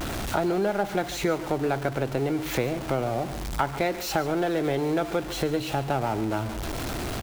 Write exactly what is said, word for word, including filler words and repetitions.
En una reflexió com la que pretenem fer, però, aquest segon element no pot ser deixat a banda.